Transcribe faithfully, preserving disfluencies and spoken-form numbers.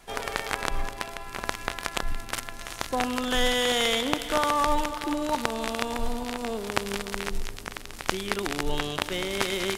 សំឡេងកងខ្មោះទីរួងពេក